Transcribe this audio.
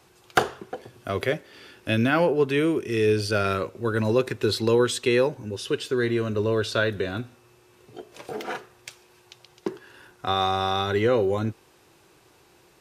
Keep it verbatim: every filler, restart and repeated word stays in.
Okay, and now what we'll do is uh, we're going to look at this lower scale, and we'll switch the radio into lower sideband. Audio one.